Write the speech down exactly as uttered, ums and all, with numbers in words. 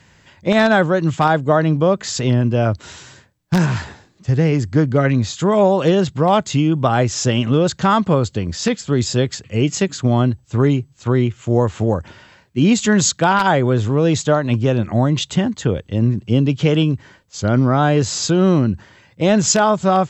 And I've written five gardening books, and uh, today's Good Gardening Stroll is brought to you by Saint Louis Composting, six three six, eight six one, three three four four. The eastern sky was really starting to get an orange tint to it, in, indicating sunrise soon. And south of